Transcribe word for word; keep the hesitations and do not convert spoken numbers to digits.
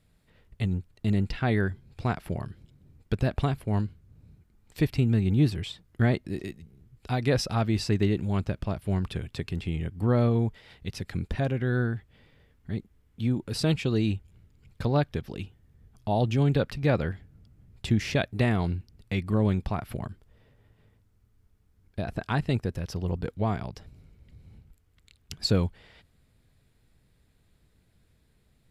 an, an entire platform. But that platform, fifteen million users, right? It, I guess obviously they didn't want that platform to, to continue to grow. It's a competitor, right? You essentially, collectively, all joined up together to shut down a growing platform. I, th I think that that's a little bit wild. So